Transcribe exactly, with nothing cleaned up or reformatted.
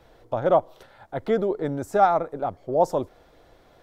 القاهرة أكدوا أن سعر القمح وصل